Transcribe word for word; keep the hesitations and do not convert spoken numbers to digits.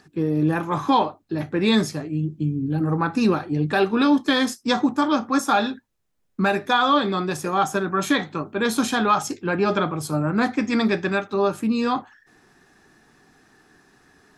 que le arrojó la experiencia y, y la normativa y el cálculo de ustedes y ajustarlo después al mercado en donde se va a hacer el proyecto. Pero eso ya lo, hace, lo haría otra persona. No es que tienen que tener todo definido.